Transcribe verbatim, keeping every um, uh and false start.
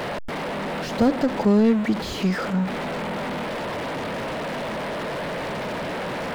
Что такое бичиха?